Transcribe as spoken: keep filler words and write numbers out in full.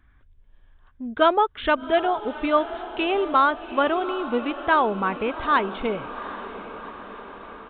ગમક શબ્દનો ઉપયોગ સ્કેલમાં સ્વરોની વિવિધતાઓ માટે થાય છે.